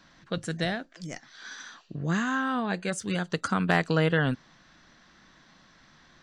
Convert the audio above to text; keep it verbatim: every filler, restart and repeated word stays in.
Put to death? Yeah. Wow. I guess we have to come back later and